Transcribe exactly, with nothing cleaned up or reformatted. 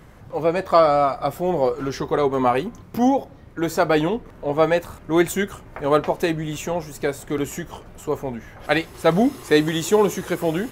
On va mettre à, à fondre le chocolat au bain-marie. Pour le sabayon, on va mettre l'eau et le sucre et on va le porter à ébullition jusqu'à ce que le sucre soit fondu. Allez, ça bout, c'est à ébullition, le sucre est fondu.